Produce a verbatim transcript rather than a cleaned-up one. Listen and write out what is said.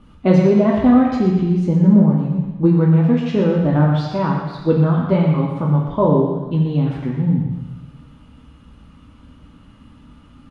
As we left our teepees in the morning, we were never sure that our scalps would not dangle from a pole in the afternoon.